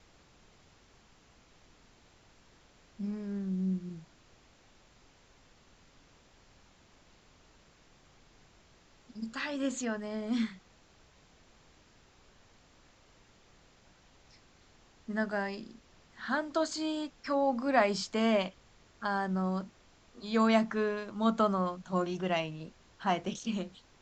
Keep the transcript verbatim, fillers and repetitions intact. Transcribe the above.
うんうんうん。痛いですよね。でなんか、半年強ぐらいして、あの、ようやく元の通りぐらいに生えてきて、